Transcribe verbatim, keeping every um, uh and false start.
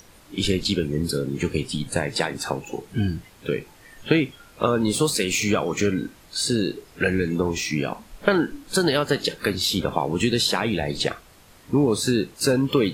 一些基本原则，你就可以自己在家里操作。嗯，对，所以呃，你说谁需要？我觉得是人人都需要。但真的要再讲更细的话，我觉得狭义来讲，如果是针对